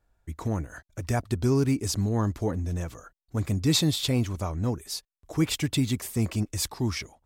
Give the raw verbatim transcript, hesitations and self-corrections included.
Corner. Adaptability is more important than ever. When conditions change without notice, quick strategic thinking is crucial.